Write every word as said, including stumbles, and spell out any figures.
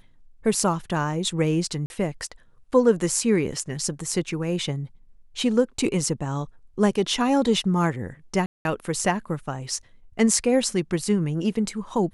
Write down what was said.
Her soft eyes, raised and fixed, full of the seriousness of the situation, she looked to Isabel like a childish martyr decked out for sacrifice, and scarcely presuming even to hope